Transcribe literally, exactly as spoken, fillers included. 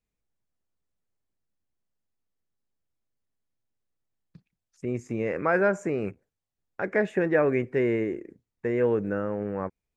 Sim, sim. É. Mas assim, a questão de alguém ter, ter ou não uma